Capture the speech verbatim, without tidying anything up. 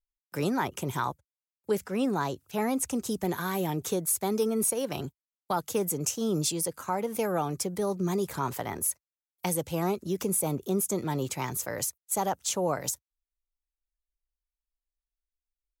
Greenlight can help. With Greenlight, parents can keep an eye on kids' spending and saving, while kids and teens use a card of their own to build money confidence. As a parent, you can send instant money transfers, set up chores,